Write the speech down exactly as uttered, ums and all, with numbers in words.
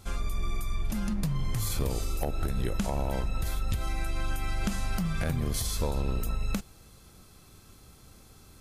So open your heart and your soul